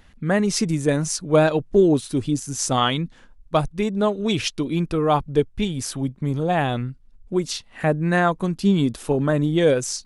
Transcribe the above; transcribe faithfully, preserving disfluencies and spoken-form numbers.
Many citizens were opposed to his design, but did not wish to interrupt the peace with Milan, which had now continued for many years.